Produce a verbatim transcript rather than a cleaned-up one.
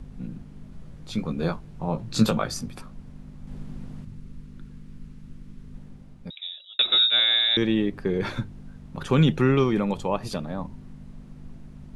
음, 친구인데요. 어, 진짜 맛있습니다. 들이 그 막 조니 블루 이런 거 좋아하시잖아요.